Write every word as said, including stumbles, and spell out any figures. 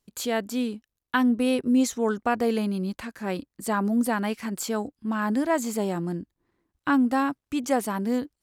मिथिया दि आं बे मिस वर्ल्ड बादायलायनायनि थाखाय जामुं जानाय खान्थियाव मानो राजि जायामोन। आं दा पिज्जा जानो